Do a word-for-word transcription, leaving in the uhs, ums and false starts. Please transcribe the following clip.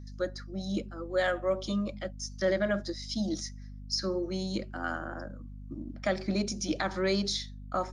but we uh, were working at the level of the field. So we uh, calculated the average of